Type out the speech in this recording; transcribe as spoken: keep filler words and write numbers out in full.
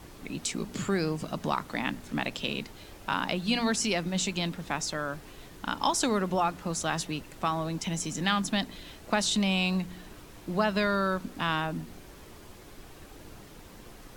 to approve a block grant for Medicaid. Uh, a University of Michigan professor uh, also wrote a blog post last week following Tennessee's announcement, questioning whether um,